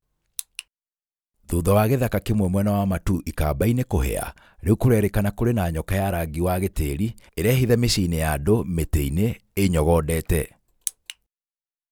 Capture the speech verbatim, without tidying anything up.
Thutha wa gĩthaka kĩmwe mwena wa Matu ikamba-inĩ kũhĩa, rĩu kũrerĩkana kũrĩ na nyoka ya rangi wa gĩtĩri ĩrehitha mĩciĩ-inĩ ya andũ mĩtĩ-inĩ ĩnyogondete.